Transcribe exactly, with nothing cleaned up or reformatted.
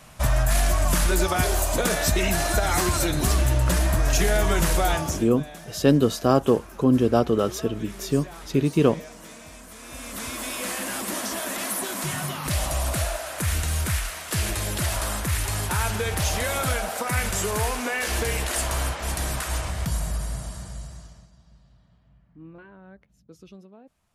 There's about thirteen thousand German fans. Io, essendo stato congedato dal servizio, si ritirò. And the German fans are on their feet. Max, bist du schon soweit?